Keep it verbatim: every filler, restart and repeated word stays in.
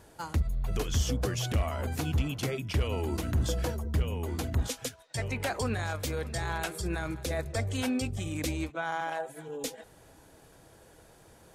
The superstar V D J Jones. Jones. Katika unavyo dance na mkiataki nikirivas.